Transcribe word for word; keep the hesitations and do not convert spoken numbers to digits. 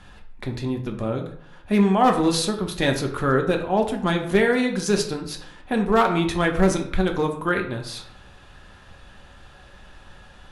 continued the bug, a marvelous circumstance occurred that altered my very existence and brought me to my present pinnacle of greatness.